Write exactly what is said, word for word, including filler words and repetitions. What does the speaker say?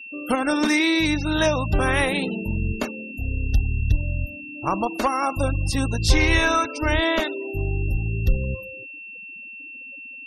Colonel Lee's little thing. I'm a father to the children.